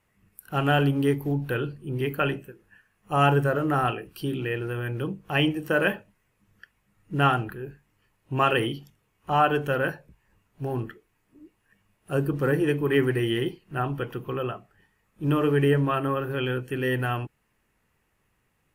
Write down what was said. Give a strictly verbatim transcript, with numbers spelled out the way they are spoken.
ஆனால் இங்கே கூட்டல், இங்கே கழித்தல். ஆறு தர நாலு கீழே எழுத வேண்டும். ஐந்து தர நான்கு மறை ஆறு தர மூன்று. அதுக்கு பிறகு இதற்குரிய விடையை நாம் பெற்றுக்கொள்ளலாம். இன்னொரு விடயம் மாணவர்களிடத்திலே நாம்